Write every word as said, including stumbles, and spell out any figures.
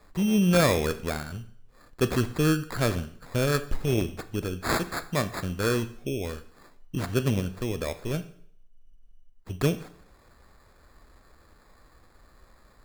Do you know, it ran, that your third cousin, Clara Page, widowed six months and very poor, is living in Philadelphia? I don't